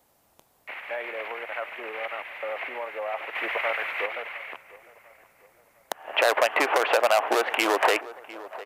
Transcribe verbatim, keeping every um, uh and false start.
Negative, we're going to have to run up. Uh, if you want to go Alpha two behind us, go ahead. Charlie point two four seven Alpha Whiskey will take.